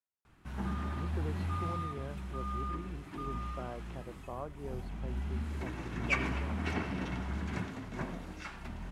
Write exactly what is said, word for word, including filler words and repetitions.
Nicholas Fournier was heavily influenced by Caravaggio's paintings of his